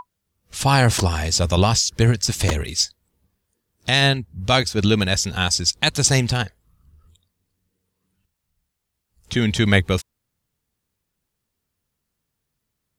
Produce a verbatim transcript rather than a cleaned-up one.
Fireflies are the lost spirits of fairies. And bugs with luminescent asses at the same time. Two and two make both.